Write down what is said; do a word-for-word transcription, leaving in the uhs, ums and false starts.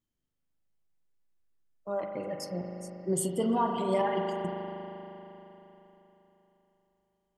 Ouais, exactement. Mais c'est tellement agréable.